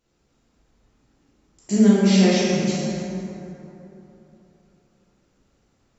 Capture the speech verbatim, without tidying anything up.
ты нам мешаешь пить